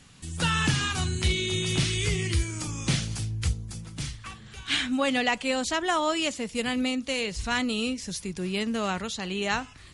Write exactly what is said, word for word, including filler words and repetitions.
Bueno, la que os habla hoy excepcionalmente es Fanny, sustituyendo a Rosalía.